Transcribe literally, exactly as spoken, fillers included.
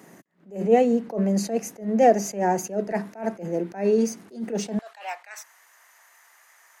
Desde ahí comenzó a extenderse hacia otras partes del país, incluyendo Caracas.